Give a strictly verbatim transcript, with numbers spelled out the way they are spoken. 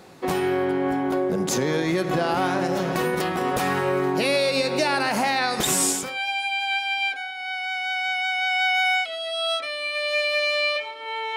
until you die. Hey, you gotta have